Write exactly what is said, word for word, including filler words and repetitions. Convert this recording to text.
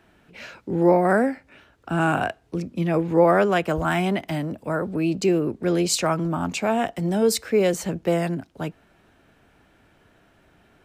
roar, uh, you know, roar like a lion, and or we do really strong mantra. And those kriyas have been like